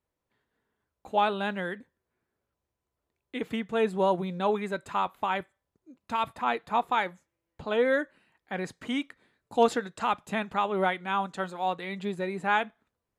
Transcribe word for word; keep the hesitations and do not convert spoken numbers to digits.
Kawhi Leonard, if he plays well, we know he's a top five, top top, top five player at his peak, closer to top ten probably right now in terms of all the injuries that he's had.